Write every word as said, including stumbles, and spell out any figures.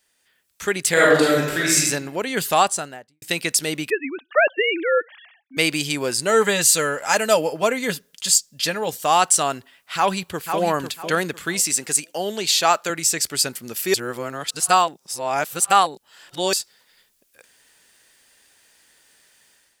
pretty terrible during the preseason. What are your thoughts on that? Do you think it's maybe because he was pressing, or maybe he was nervous, or I don't know? What are your just general thoughts on how he performed, how he performed during the preseason? Because he only shot thirty-six percent from the field.